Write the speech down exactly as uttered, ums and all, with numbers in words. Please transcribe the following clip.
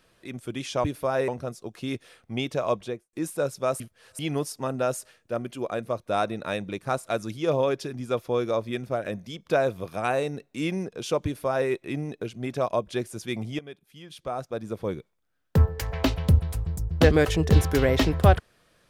eben für dich Shopify und kannst, okay, Meta-Objects, ist das was? Wie nutzt man das, damit du einfach da den Einblick hast? Also hier heute in dieser Folge auf jeden Fall ein Deep Dive rein in Shopify, in Meta-Objects. Deswegen hiermit viel Spaß bei dieser Folge. Der Merchant Inspiration Podcast.